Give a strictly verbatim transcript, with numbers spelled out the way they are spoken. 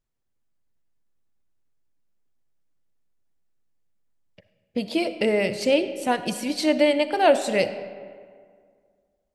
Peki e, şey sen İsviçre'de ne kadar süre